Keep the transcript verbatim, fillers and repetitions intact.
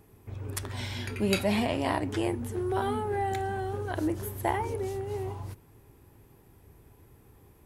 We get to hang out again tomorrow. I'm excited.